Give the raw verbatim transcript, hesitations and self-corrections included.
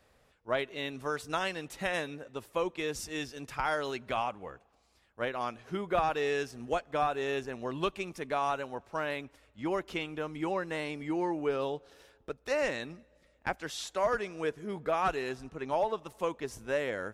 Right? In verse nine and ten, the focus is entirely Godward, right? On who God is and what God is, and we're looking to God and we're praying, your kingdom, your name, your will. But then, after starting with who God is and putting all of the focus there,